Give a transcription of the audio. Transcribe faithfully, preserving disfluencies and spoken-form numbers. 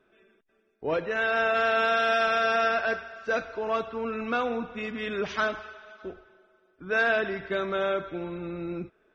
وجاءت سكرة الموت بالحق ذلك ما كنت